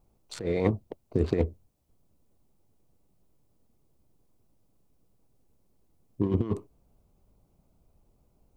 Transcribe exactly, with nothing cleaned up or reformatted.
Sí, sí, sí. Ujú.